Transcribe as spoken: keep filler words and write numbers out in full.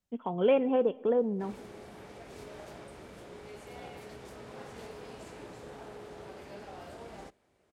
มีของเล่นให้เด็กเล่นเนาะ